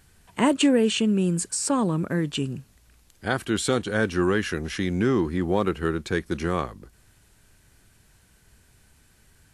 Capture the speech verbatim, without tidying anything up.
Adjuration means solemn urging. After such adjuration, she knew he wanted her to take the job.